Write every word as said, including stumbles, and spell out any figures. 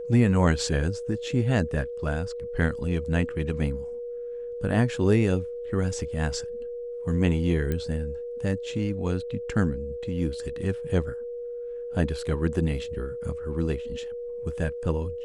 Leonora says that she had that flask, apparently of nitrate of amyl, but actually of prussic acid, for many years, and that she was determined to use it if ever I discovered the nature of her relationship with that fellow